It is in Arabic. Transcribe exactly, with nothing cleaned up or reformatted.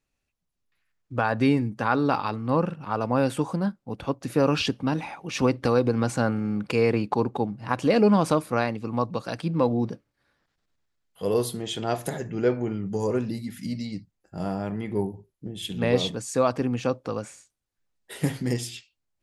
بعدين تعلق على النار على مية سخنة وتحط فيها رشة ملح وشوية توابل، مثلا كاري، كركم، هتلاقيها لونها صفرا يعني، في المطبخ أكيد موجودة. خلاص ماشي، انا هفتح الدولاب والبهار اللي يجي في ايدي هرميه جوه. ماشي اللي ماشي، بعده. بس اوعى ترمي شطة بس. ماشي.